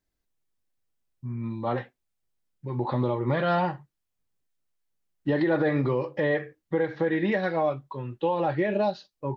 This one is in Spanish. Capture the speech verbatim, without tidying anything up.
Mm, vale. Voy buscando la primera. Y aquí la tengo. Eh, ¿preferirías acabar con todas las guerras o